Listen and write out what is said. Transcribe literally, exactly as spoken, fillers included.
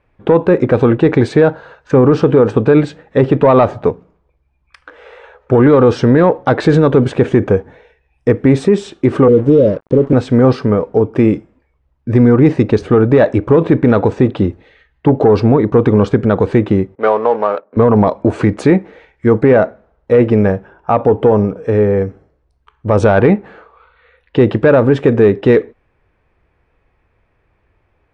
Τότε η Καθολική Εκκλησία θεωρούσε ότι ο Αριστοτέλης έχει το αλάθητο. Πολύ ωραίο σημείο, αξίζει να το επισκεφτείτε. Επίσης, η Φλωρεντία, πρέπει να σημειώσουμε ότι δημιουργήθηκε στη Φλωρεντία η πρώτη πινακοθήκη του κόσμου, η πρώτη γνωστή πινακοθήκη με όνομα, με όνομα Ουφίτσι, η οποία έγινε από τον ε, Βαζάρη, και εκεί πέρα βρίσκεται και